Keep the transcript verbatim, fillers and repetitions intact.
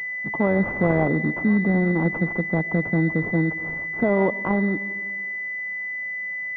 of course, were at E D P during artistic director transitions. So I'm